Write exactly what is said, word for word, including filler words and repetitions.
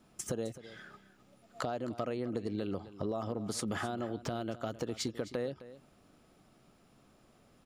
കാര്യം പറയേണ്ടതില്ലല്ലോ. അല്ലാഹു റബ്ബ് സുബ്ഹാനഹു വ തആല കാത്തുരക്ഷിക്കട്ടെ.